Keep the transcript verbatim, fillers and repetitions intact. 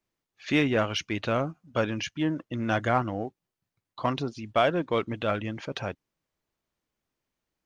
Vier Jahre später, bei den Spielen in Nagano, konnte sie beide Goldmedaillen verteidigen.